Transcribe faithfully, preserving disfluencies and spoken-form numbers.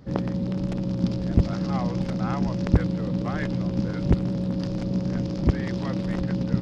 in the house, and I want to get to advice on this and see what we can do.